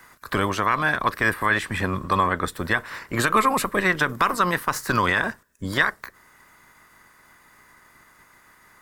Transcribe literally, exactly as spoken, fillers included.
które używamy, od kiedy wprowadziliśmy się do nowego studia. I Grzegorzu, muszę powiedzieć, że bardzo mnie fascynuje, jak